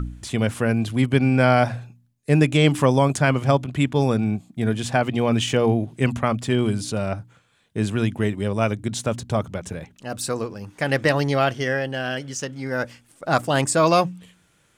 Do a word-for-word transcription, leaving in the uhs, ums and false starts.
to you, my friend. We've been uh, in the game for a long time of helping people, and you know, just having you on the show impromptu is uh, is really great. We have a lot of good stuff to talk about today. Absolutely. Kind of bailing you out here, and uh, you said you were uh, flying solo?